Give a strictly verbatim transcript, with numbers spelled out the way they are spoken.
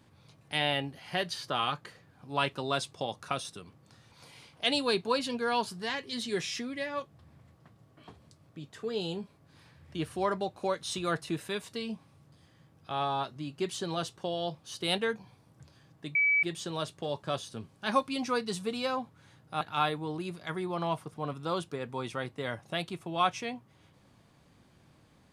and headstock like a Les Paul Custom. Anyway, boys and girls, that is your shootout between the Affordable Court C R two fifty, uh, the Gibson Les Paul Standard, the Gibson Les Paul Custom. I hope you enjoyed this video. Uh, I will leave everyone off with one of those bad boys right there. Thank you for watching.